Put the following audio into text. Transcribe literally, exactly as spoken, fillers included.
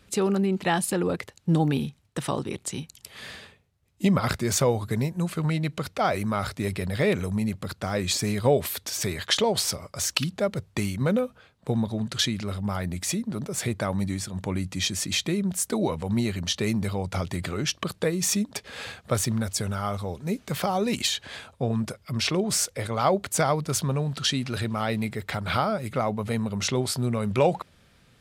und Interessen schaut, noch mehr der Fall wird sein. Ich mache diese Sorgen nicht nur für meine Partei, ich mache die generell. Und meine Partei ist sehr oft sehr geschlossen. Es gibt aber Themen, wo wir unterschiedlicher Meinung sind. Und das hat auch mit unserem politischen System zu tun, wo wir im Ständerat halt die grösste Partei sind, was im Nationalrat nicht der Fall ist. Und am Schluss erlaubt es auch, dass man unterschiedliche Meinungen kann haben. Ich glaube, wenn wir am Schluss nur noch im Block